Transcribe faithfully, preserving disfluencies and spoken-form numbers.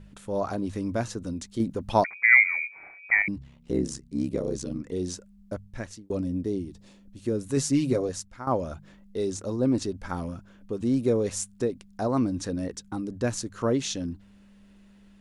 for anything better than to keep the pot. His egoism is a petty one indeed, because this egoist power is a limited power, but the egoistic element in it and the desecration